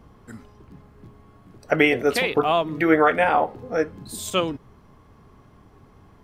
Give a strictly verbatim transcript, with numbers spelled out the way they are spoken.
I mean, that's okay, what we're um, doing right now. I... So,